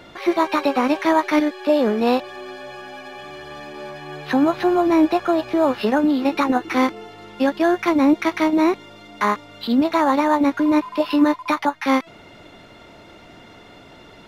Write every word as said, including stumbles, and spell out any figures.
姿で誰かわかるっていうね。そもそもなんでこいつを後ろに入れたのか。余興かなんかかな？あ、姫が笑わなくなってしまったとか。